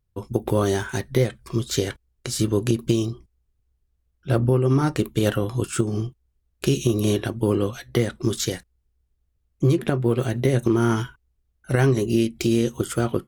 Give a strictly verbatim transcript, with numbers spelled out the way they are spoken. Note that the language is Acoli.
bogoya adek mucek kicibogi piny. Labolo ma kipito ocung ki inge labolo adek mucek. Nyig labolo adek ma rangigi tye ocwak